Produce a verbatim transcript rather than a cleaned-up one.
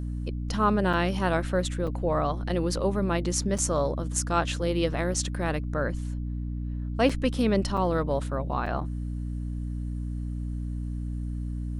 Tom and I had our first real quarrel, and it was over my dismissal of the Scotch lady of aristocratic birth. Life became intolerable for a while.